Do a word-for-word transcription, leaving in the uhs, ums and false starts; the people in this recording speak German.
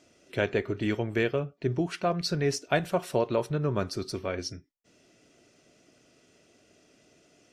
Die Möglichkeit der Kodierung wäre, dem Buchstaben zunächst einfach fortlaufende Nummern zuzuweisen.